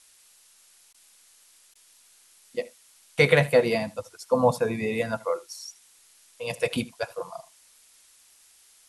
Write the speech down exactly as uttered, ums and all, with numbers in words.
Ya. ¿Qué crees que harían entonces? ¿Cómo se dividirían los roles en este equipo que has formado?